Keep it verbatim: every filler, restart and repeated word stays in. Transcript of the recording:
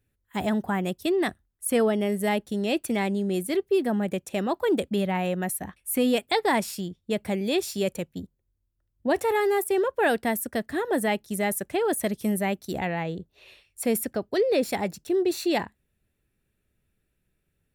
A ‘yan kwanakin nan, sai wannan zakin ya yi tunani mai zurfi game da taimakon da ɓera ya masa, sai ya ɗaga shi ya kalle shi ya tafi. Wata rana sai mafarauta suka kama zaki za su kai wa sarkin zaki a raye, sai suka kulle shi a jikin bishiya.